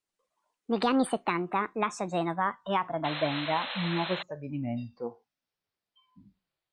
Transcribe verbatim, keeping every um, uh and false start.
Negli anni settanta lascia Genova e apre ad Albenga un nuovo stabilimento.